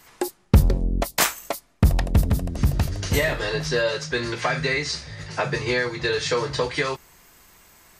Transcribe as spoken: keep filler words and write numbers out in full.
Yeah, man, it's uh, it's been five days. I've been here. We did a show in Tokyo.